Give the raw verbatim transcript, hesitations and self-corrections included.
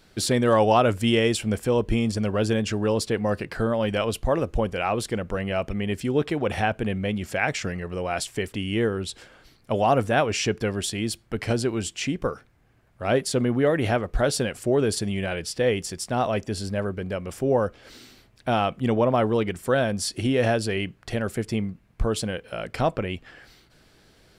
Just saying there are a lot of V As from the Philippines in the residential real estate market currently. That was part of the point that I was going to bring up. I mean, if you look at what happened in manufacturing over the last fifty years, a lot of that was shipped overseas because it was cheaper, right? So, I mean, we already have a precedent for this in the United States. It's not like this has never been done before. Uh, you know, one of my really good friends, he has a ten or fifteen person uh, company.